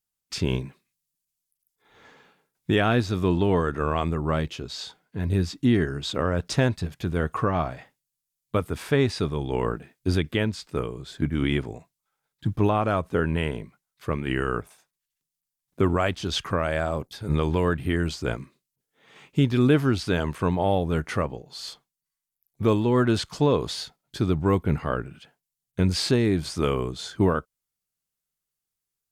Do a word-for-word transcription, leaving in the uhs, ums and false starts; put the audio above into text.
eighteen. The eyes of the Lord are on the righteous, and his ears are attentive to their cry. But the face of the Lord is against those who do evil, to blot out their name from the earth. The righteous cry out, and the Lord hears them. He delivers them from all their troubles. The Lord is close to the brokenhearted, and saves those who are